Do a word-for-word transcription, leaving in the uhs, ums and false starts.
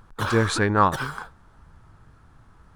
I dare say not.